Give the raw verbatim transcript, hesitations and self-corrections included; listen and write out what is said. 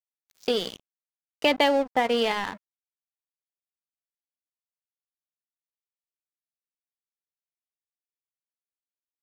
Sí. ¿Qué te gustaría?